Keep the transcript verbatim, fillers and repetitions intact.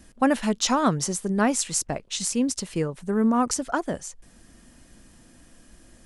One of her charms is the nice respect she seems to feel for the remarks of others.